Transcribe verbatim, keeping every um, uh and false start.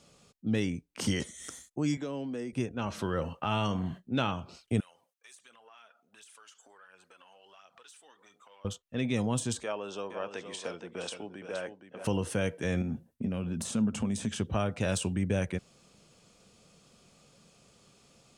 make it. We gonna make it. Nah, for real. Um, nah, you know, it's been a lot. This first quarter has been a whole lot, but it's for a good cause. And again, once this gala is over, I think you said it the best. We'll be back in full effect, and you know, the December twenty-sixth podcast will be back in